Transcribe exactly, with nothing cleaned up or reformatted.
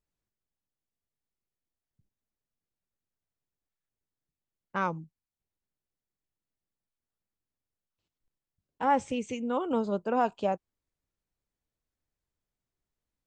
Ah, ah, sí, sí, no, nosotros aquí, a-